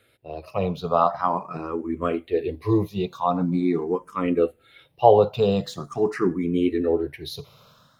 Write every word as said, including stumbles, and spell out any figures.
uh, claims about how uh, we might uh, improve the economy or what kind of politics or culture we need in order to support